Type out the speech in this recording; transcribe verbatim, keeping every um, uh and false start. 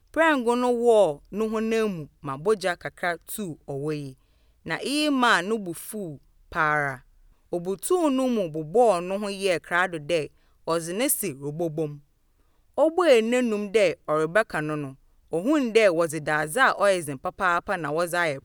Prɛngɛ no wɔɔ ne honam mu ma mogya kakra tuu ɔwɔ yi, na eyi maa no bo fuw pa ara. Obutuu no mu bobɔɔ no ho yɛɛ krado dɛ ɔdze no si robobom. Ɔbuee n'anom dɛ ɔrebɛka no no, ohuu dɛ wɔdze dadze a ɔyɛ dzen papaapa na wɔdze ayɛ